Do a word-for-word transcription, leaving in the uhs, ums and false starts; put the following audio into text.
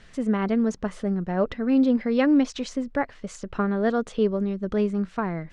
Missus Madden was bustling about, arranging her young mistress's breakfast upon a little table near the blazing fire.